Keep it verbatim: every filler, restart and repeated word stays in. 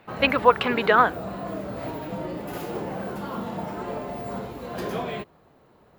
Think of what can be done.